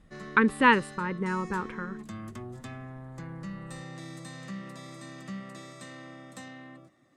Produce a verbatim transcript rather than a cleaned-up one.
I'm satisfied now about her.